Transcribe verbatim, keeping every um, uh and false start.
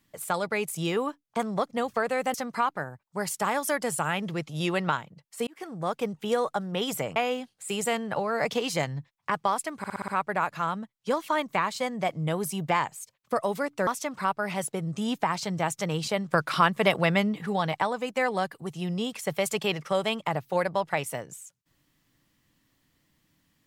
celebrates you, then look no further than Improper, where styles are designed with you in mind, so you can look and feel amazing. Day, season, or occasion. At Boston Proper dot com, you'll find fashion that knows you best. For over thirty, Boston Proper has been the fashion destination for confident women who want to elevate their look with unique, sophisticated clothing at affordable prices.